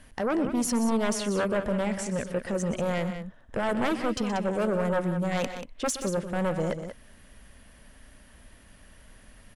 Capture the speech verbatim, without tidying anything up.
I wouldn't be so mean as to rig up an accident for Cousin Anne, but I'd like her to have a little one every night, just for the fun of it.